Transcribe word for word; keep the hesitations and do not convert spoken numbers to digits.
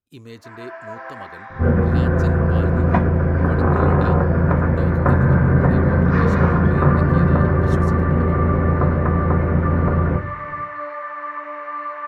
ഇമേജിന്റെ മൂത്ത മകൻ ലാചെൻ പാൽഗുംഗ് വടക്കൻ ലഡാക്ക്, ഖുൻഡോക് എന്നിവ ഉൾപ്പെടെയുള്ള പ്രദേശങ്ങൾ കീഴടക്കിയതായി വിശ്വസിക്കപ്പെടുന്നു.